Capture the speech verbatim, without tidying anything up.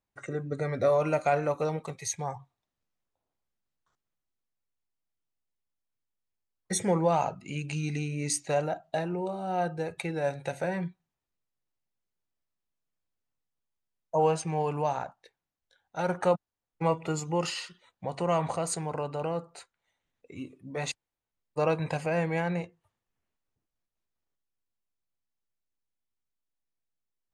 كليب جامد أوي، أقول لك عليه لو كده ممكن تسمعه. اسمه الوعد، يجي لي يستلقى الوعد كده، أنت فاهم. هو اسمه الوعد. أركب، ما بتصبرش، موتورها مخاصم الرادارات، باش الرادارات، أنت فاهم يعني.